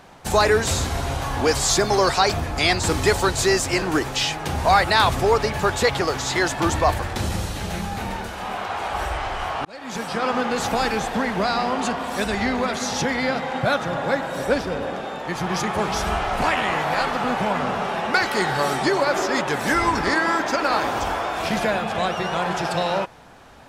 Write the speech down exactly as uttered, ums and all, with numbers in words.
Fighters with similar height and some differences in reach. All right, now for the particulars, here's Bruce Buffer. Ladies and gentlemen, this fight is three rounds in the U F C Bantamweight division. Introducing first, fighting out of the blue corner, making her U F C debut here tonight. She stands five feet nine inches tall.